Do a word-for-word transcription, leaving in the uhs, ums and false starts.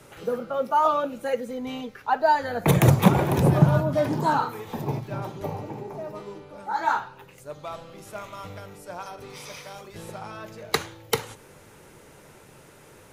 Udah bertahun-tahun saya kesini, ada aja rasanya. Kamu saya suka. Ada. Sebab bisa makan sehari sekali saja.